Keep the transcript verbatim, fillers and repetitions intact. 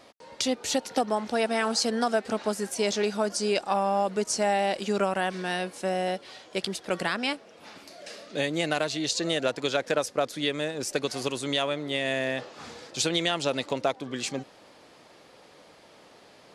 Czy przed Tobą pojawiają się nowe propozycje, jeżeli chodzi o bycie jurorem w jakimś programie? Nie, na razie jeszcze nie, dlatego że jak teraz pracujemy, z tego co zrozumiałem, nie, zresztą nie miałem żadnych kontaktów, byliśmy